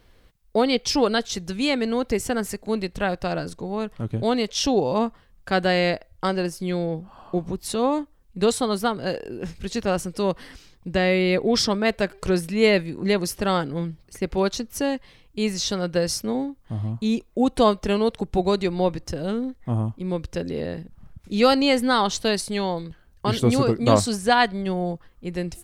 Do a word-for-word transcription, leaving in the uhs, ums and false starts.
On je čuo, znači dvije minute i sedam sekundi trajao taj razgovor. Okay. On je čuo kada je Anders nju upucao. Doslovno znam, e, pročitala sam to, da je ušao metak kroz lijevi, lijevu stranu sljepočice, izišao na desnu. Aha. I u tom trenutku pogodio mobitel. Aha. I mobitel je... I on nije znao što je s njom. On, nju, nju su zadnju identificirali.